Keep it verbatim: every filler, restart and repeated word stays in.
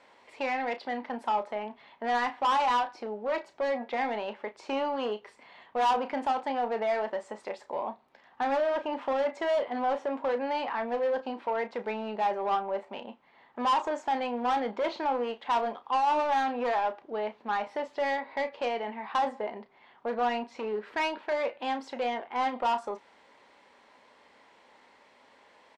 here in Richmond consulting, and then I fly out to Würzburg, Germany for two weeks where I'll be consulting over there with a sister school. I'm really looking forward to it, and most importantly, I'm really looking forward to bringing you guys along with me. I'm also spending one additional week traveling all around Europe with my sister, her kid, and her husband. We're going to Frankfurt, Amsterdam, and Brussels.